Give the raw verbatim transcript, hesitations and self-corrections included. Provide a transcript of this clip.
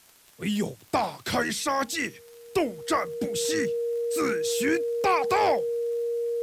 唯有大开杀戒，斗战不息，自寻大道。